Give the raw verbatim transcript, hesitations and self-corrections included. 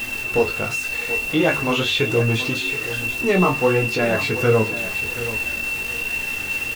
podcast. I jak możesz się domyślić, nie mam pojęcia, jak się to robi.